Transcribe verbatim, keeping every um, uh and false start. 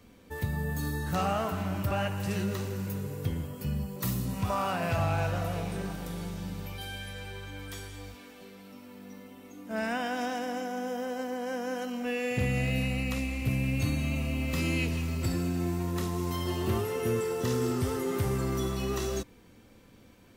Come back to my island and me.